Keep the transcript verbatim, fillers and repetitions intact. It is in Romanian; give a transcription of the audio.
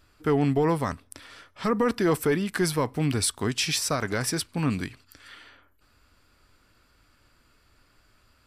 pe un bolovan. Herbert îi oferi câțiva pumni de scoici și s-a argase spunându-i: